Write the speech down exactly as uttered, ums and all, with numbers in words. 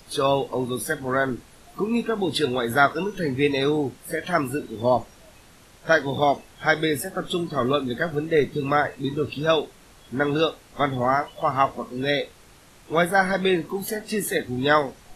châu Âu ông Josep Borrell cũng như các bộ trưởng ngoại giao các nước thành viên e u sẽ tham dự cuộc họp. Tại cuộc họp, hai bên sẽ tập trung thảo luận về các vấn đề thương mại, biến đổi khí hậu, năng lượng, văn hóa, khoa học và công nghệ. Ngoài ra hai bên cũng sẽ chia sẻ cùng nhau